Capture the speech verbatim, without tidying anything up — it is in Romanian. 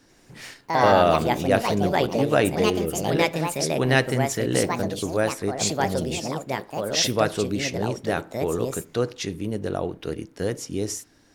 Ia fi nu va idei, spunea-te înțeleg, pentru că voia să trăiți și v-ați obișnuit de acolo și v-ați obișnuit de acolo că tot ce vine de la autorități este